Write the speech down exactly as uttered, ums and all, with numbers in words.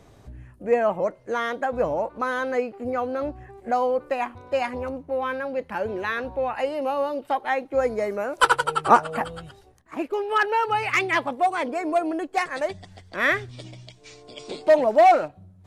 Vì hốt lan tao vì hốt ba này nhóm nó đồ tè tè nhóm po nó vì thử lan po ấy mà không sóc ai chơi gì mà à, ai con con mới với anh nào còn phong anh với mới mình nước chắc à đấy hả phong là vô rồi